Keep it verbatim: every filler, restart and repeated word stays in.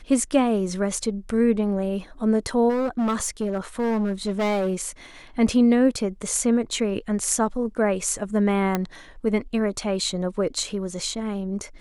His gaze rested broodingly on the tall, muscular form of Gervase, and he noted the symmetry and supple grace of the man with an irritation of which he was ashamed.